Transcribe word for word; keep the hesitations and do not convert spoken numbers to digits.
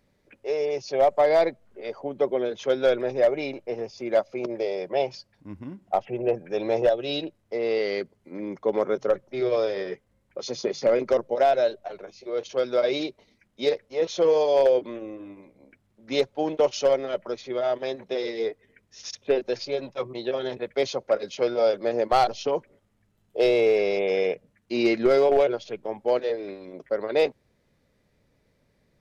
Eh, se va a pagar eh, junto con el sueldo del mes de abril, es decir, a fin de mes, uh-huh. a fin de, del mes de abril, eh, como retroactivo de... O sea, se, se va a incorporar al, al recibo de sueldo ahí, y, y eso, diez puntos son aproximadamente setecientos millones de pesos para el sueldo del mes de marzo, eh, y luego, bueno, se componen permanentes.